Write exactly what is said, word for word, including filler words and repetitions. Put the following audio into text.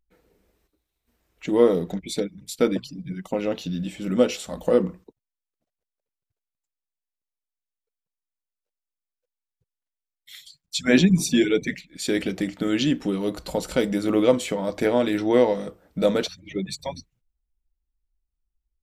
Tu vois, euh, qu'on puisse aller au stade et qu'il y ait des écrans géants qui diffusent le match, ce serait incroyable. T'imagines si, euh, la tec- si avec la technologie, ils pouvaient retranscrire avec des hologrammes sur un terrain les joueurs euh, d'un match qui se joue à distance?